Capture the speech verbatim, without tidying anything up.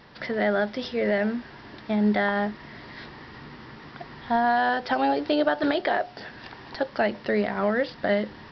because I love to hear them. And uh, uh, tell me what you think about the makeup. It took like three hours, but